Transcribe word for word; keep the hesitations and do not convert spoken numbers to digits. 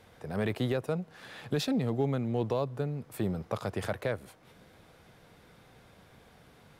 أمريكية لشن هجوم مضاد في منطقة خركاف.